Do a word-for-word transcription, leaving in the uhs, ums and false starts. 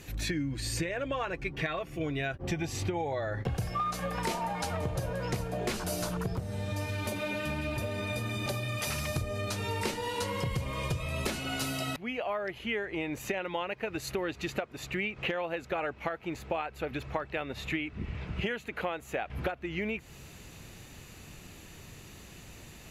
to Santa Monica, California, to the store. We are here in Santa Monica. The store is just up the street. Carol has got our parking spot, so I've just parked down the street. Here's the concept. We've got the unique